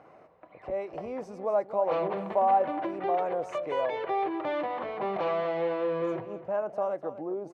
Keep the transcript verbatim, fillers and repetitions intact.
Okay, he uses what I call a root five E minor scale. It's an E pentatonic or blues